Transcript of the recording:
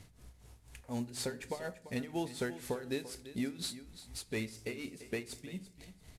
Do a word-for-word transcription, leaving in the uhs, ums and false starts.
on the search bar, and you will search for this use space A space P,